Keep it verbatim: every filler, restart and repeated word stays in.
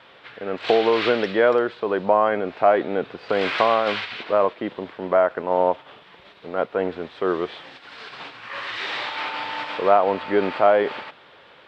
and then pull those in together so they bind and tighten at the same time. That'll keep them from backing off, and that thing's in service. So that one's good and tight.